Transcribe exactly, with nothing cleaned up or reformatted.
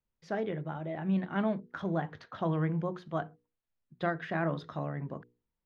excited about it. I mean, I don't collect coloring books, but Dark Shadows coloring book